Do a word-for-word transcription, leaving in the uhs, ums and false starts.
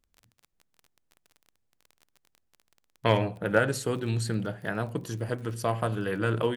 اه الهلال السعودي الموسم ده، يعني انا ما كنتش بحب بصراحه الهلال قوي